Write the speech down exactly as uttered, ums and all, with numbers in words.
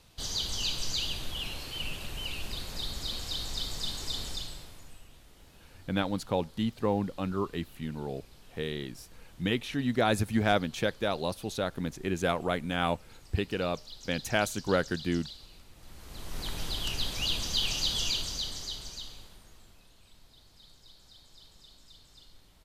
And that one's called Dethroned Under a Funeral Haze. Make sure you guys, if you haven't, checked out Lustful Sacraments. It is out right now. Pick it up. Fantastic record, dude.